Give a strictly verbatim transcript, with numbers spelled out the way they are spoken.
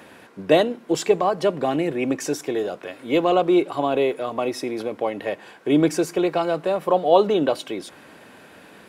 Then उसके बाद जब गाने रीमिक्सेस के लिए जाते हैं, ये वाला भी हमारे हमारी सीरीज़ में पॉइंट है, रीमिक्सेस के लिए कहाँ जाते हैं? From all the industries.